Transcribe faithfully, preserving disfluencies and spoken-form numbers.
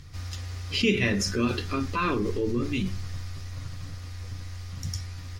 He has got a power over me.